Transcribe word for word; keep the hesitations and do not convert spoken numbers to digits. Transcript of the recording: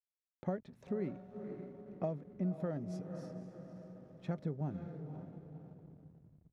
Part three of Inferences. Chapter one.